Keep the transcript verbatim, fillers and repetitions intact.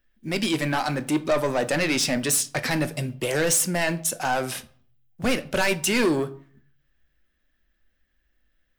maybe even not on the deep level of identity shame, just a kind of embarrassment of, wait, but I do